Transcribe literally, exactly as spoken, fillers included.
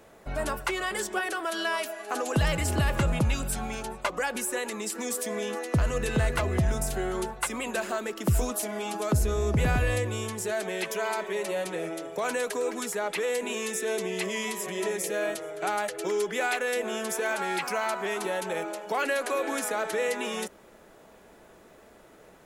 When I feel like this grind on my life, I know like this life will be new to me. A bride be sending this news to me. I know they like how it looks for real. See me in the hand make it food to me. Cause so be a raining, say me trapping yende. Kone kogu sa penny, say me hits really say. I oh be a raining, say me trapping yende. Kone kogu sa penny.